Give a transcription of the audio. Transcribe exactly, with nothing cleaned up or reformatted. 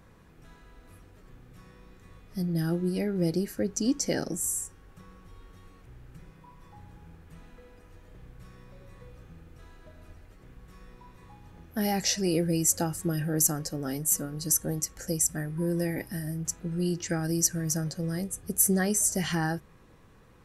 And now we are ready for details. I actually erased off my horizontal lines, so I'm just going to place my ruler and redraw these horizontal lines. It's nice to have